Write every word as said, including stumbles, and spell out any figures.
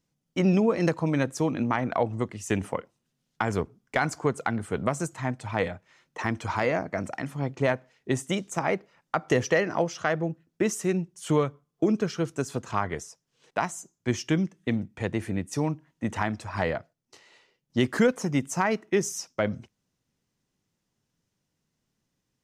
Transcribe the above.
in, nur in der Kombination in meinen Augen wirklich sinnvoll. Also, ganz kurz angeführt, was ist Time to Hire? Time to Hire, ganz einfach erklärt, ist die Zeit ab der Stellenausschreibung bis hin zur Unterschrift des Vertrages. Das bestimmt im, per Definition die Time to Hire. Je kürzer die Zeit ist beim